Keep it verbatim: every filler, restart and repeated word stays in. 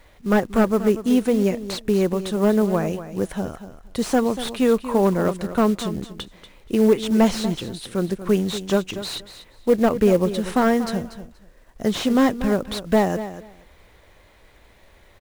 might probably even yet be able to run away with her to some obscure corner of the continent in which messengers from the Queen's judges would not be able to find her, and she might perhaps bear